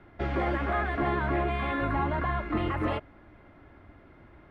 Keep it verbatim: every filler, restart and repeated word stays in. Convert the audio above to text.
I'm all about him, and he's all about me. I